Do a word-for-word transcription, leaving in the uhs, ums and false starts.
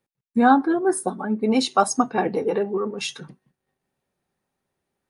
Uyandığımız zaman güneş basma perdelere vurmuştu.